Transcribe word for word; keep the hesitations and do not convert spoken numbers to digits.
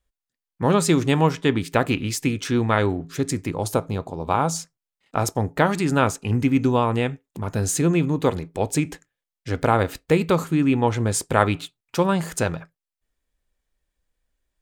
Možno si už nemôžete byť taký istý, či ju majú všetci tí ostatní okolo vás, a aspoň každý z nás individuálne má ten silný vnútorný pocit, že práve v tejto chvíli môžeme spraviť, čo len chceme.